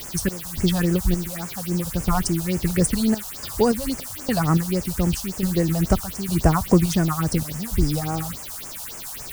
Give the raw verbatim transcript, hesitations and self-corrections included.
بسبب انفجار لقم بأحد مرتفعات ولاية القصرين، وذلك خلال عملية تمشيط للمنطقة لتعقب جماعات إرهابية.